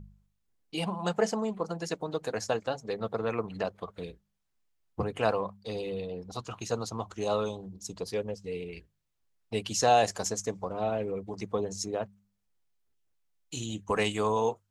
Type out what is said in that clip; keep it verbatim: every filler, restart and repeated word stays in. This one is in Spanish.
Y es- me parece muy importante ese punto que resaltas de no perder la humildad, porque, porque claro, eh, nosotros quizás nos hemos criado en situaciones de, de quizá escasez temporal o algún tipo de necesidad, y por ello